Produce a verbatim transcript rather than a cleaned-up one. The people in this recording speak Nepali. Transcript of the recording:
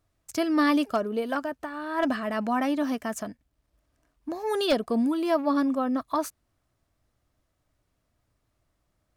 होस्टेल मालिकहरूले लगातार भाडा बढाइरहेका छन्, म उनीहरूको मूल्य वहन गर्न अस